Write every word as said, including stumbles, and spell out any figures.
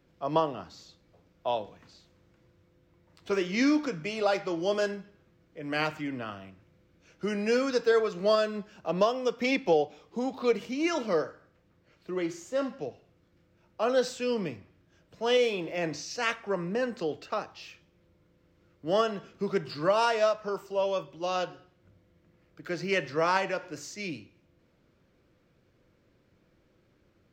among us always. So that you could be like the woman in Matthew nine, who knew that there was one among the people who could heal her through a simple, unassuming, plain, and sacramental touch. One who could dry up her flow of blood because he had dried up the sea.